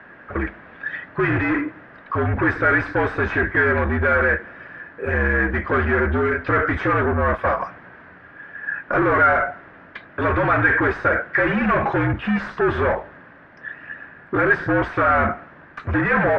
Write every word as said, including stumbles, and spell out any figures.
Quindi con questa risposta cercheremo di dare eh, di cogliere due, tre piccioni con una fava. Allora la domanda è questa: Caino con chi sposò? La risposta, vediamo